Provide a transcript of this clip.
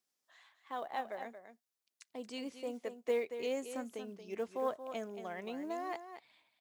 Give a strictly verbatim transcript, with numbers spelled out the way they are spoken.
However, I do think that there is something beautiful in learning that,